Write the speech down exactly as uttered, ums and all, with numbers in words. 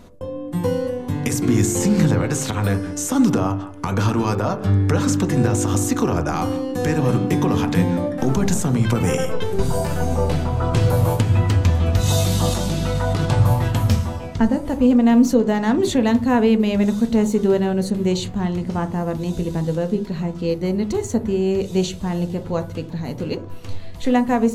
S B S Sinhala වැඩසටහන සඳුදා අඟහරුවාදා බ්‍රහස්පතින්දා සහ සිකුරාදා පෙරවරු එකොළහට ඔබට සමීප වේ. අදත් අපි එහෙමනම් සූදානම් ශ්‍රී ලංකාවේ මේ වෙනකොට සිදුවන උණුසුම් දේශපාලනික වාතාවරණය පිළිබඳව විග්‍රහය දෙන්නට සතියේ දේශපාලනික පුවත් විග්‍රහය තුලින් ශ්‍රී ලංකාවේ